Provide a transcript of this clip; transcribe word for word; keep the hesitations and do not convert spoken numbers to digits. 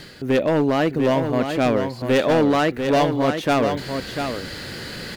They all like long hot showers. They all like long hot showers.